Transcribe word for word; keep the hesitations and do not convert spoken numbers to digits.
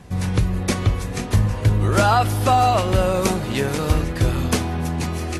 where I follow you.